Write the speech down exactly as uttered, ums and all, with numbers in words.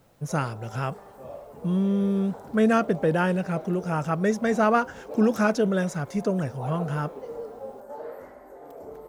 สามเหรอครับอืมไม่น่าเป็นไปได้นะครับคุณลูกค้าครับไม่ไม่ทราบว่าคุณลูกค้าเจอแมลงสาบที่ตรงไหนของห้องครับ